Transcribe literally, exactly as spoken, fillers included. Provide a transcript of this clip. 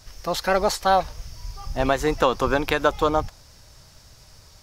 Então os caras gostavam. É, mas então, eu tô vendo que é da tua natureza.